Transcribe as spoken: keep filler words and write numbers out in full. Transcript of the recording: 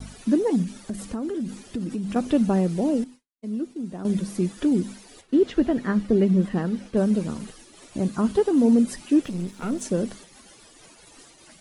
The men, astounded to be interrupted by a boy, and looking down to see two, each with an apple in his hand, turned around, and after a moment's scrutiny answered,